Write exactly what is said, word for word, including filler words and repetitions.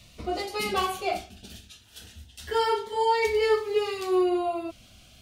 Put it in your basket. Good boy, Blue Blue.